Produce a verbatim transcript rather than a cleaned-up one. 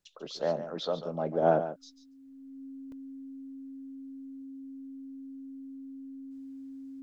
percent or something like that.